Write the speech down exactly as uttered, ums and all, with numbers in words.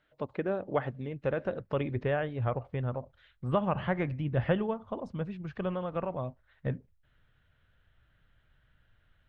خطط كده واحد اتنين تلاتة، الطريق بتاعي هروح فين، هروح ظهر حاجة جديدة حلوة، خلاص مفيش مشكلة ان انا اجربها.